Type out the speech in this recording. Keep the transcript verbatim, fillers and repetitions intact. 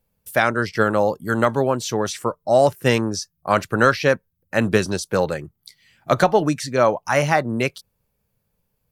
Founders Journal, your number one source for all things entrepreneurship and business building. A couple of weeks ago, I had Nick